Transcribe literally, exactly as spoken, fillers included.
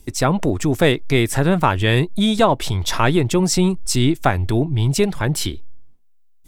奖补助费给财团法人医药品查验中心及反毒民间团体。